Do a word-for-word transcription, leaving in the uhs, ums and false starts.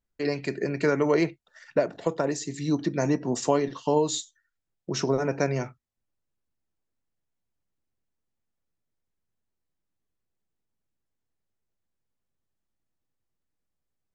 لينكد ان كده اللي هو ايه، لا بتحط عليه سي في وبتبني عليه بروفايل خاص وشغلانه تانيه.